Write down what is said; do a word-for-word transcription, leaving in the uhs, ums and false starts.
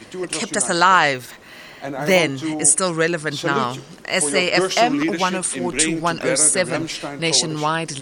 kept us alive then is still relevant now. S A F M one oh four to one oh seven nationwide.